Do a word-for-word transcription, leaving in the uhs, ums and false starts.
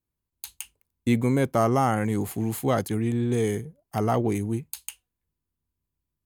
Igun mẹ́ta láàrin òfurufú àti orílẹ̀ aláwọ̀ ewé.